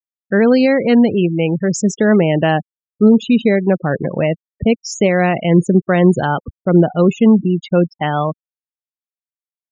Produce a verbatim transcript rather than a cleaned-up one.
Earlier in the evening, her sister Amanda, whom she shared an apartment with, picked Sarah and some friends up from the Ocean Beach Hotel